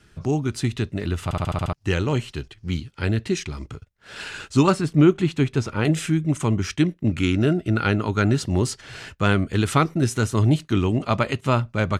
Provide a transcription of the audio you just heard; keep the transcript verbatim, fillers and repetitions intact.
laborgezüchteten Elefanten, der leuchtet wie eine Tischlampe. Sowas ist möglich durch das Einfügen von bestimmten Genen in einen Organismus. Beim Elefanten ist das noch nicht gelungen, aber etwa bei Bakterien